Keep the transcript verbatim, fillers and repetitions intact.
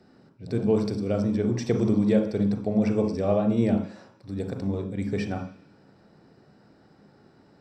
Že to je dôležité zdôrazniť, že určite budú ľudia, ktorým to pomôže vo vzdelávaní a budú vďaka tomu rýchlejšie na